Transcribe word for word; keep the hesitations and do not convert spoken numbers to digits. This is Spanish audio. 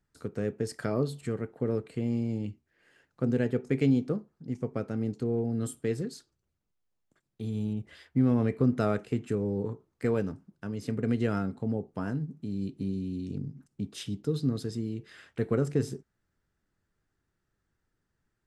mascota de pescados. Yo recuerdo que cuando era yo pequeñito, mi papá también tuvo unos peces y mi mamá me contaba que yo, que bueno, a mí siempre me llevaban como pan y, y, y chitos. No sé si recuerdas que es,